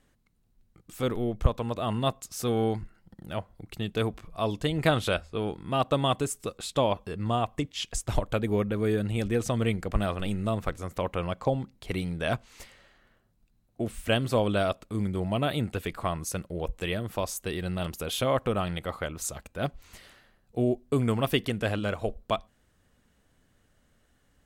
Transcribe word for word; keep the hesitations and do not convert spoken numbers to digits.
För att prata om något annat så, ja, och knyta ihop allting kanske. Så Mata Matic, start, Matic startade igår. Det var ju en hel del som rynkade på näsan innan faktiskt han startade. Man kom kring det. Och främst var väl det att ungdomarna inte fick chansen återigen, fast det i den närmsta kört, och Rangnick har själv sagt det. Och ungdomarna fick inte heller hoppa